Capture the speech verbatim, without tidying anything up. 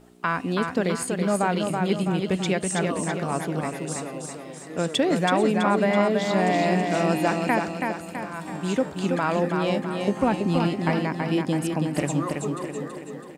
a niektoré signovali hnedými pečiatkami na glazúre. Čo je zaujímavé, že zakrátko výrobky malovne uplatnili aj na viedenskom trhu.